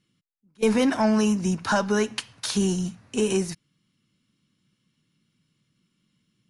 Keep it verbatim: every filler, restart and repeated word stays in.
Given only the public key, it is